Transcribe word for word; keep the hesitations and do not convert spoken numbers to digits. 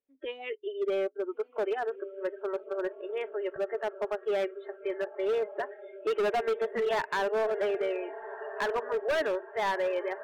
y de productos coreanos, que son los mejores en eso. Yo creo que tampoco aquí hay muchas tiendas de esta, y creo también que sería algo de, de algo muy bueno, o sea, de, de